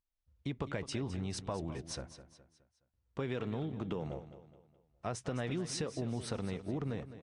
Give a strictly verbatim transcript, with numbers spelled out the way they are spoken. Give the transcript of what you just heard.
и покатил вниз по улице. Повернул к дому. Остановился у мусорной урны,